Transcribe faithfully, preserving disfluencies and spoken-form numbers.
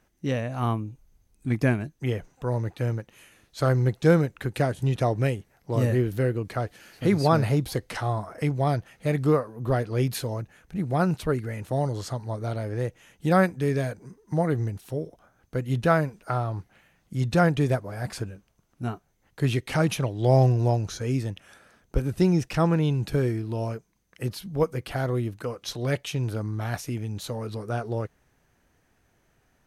Yeah, um, McDermott. Yeah, Brian McDermott. So McDermott could coach, and you told me, like yeah. he was a very good coach. He, he won smart. heaps of car. He won. He had a good, great lead side, but he won three grand finals or something like that over there. You don't do that. Might have even been four, but you don't. Um, you don't do that by accident. No, because you're coaching a long, long season. But the thing is, coming into like it's what the cattle you've got. Selections are massive in sides like that. Like